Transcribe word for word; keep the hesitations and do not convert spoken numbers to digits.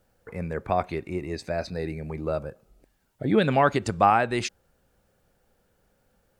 in their pocket. It is fascinating, and we love it. Are you in the market to buy this?